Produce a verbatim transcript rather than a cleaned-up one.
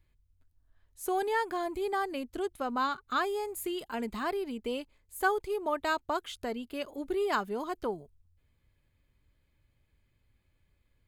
સોનિયા ગાંધીના નેતૃત્વમાં આઈએનસી અણધારી રીતે સૌથી મોટા પક્ષ તરીકે ઉભરી આવ્યો હતો.